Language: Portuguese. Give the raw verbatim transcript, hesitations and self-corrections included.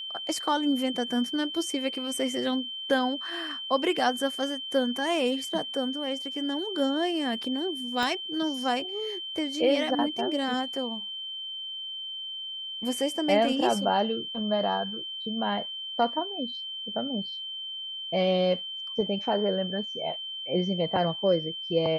A escola inventa tanto, não é possível que vocês sejam tão obrigados a fazer tanta extra, tanto extra que não ganha, que não vai, não vai Sim, ter dinheiro, é muito exatamente. ingrato. Vocês também É um têm isso? trabalho remunerado demais. Totalmente, totalmente. É, você tem que fazer lembrança. é, Eles inventaram uma coisa que é